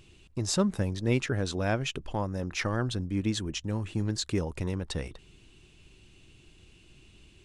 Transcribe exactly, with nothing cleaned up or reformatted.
In some things nature has lavished upon them charms and beauties which no human skill can imitate.